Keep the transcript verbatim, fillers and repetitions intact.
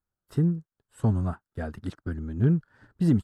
sonuna geldik ilk bölümünün. Bizim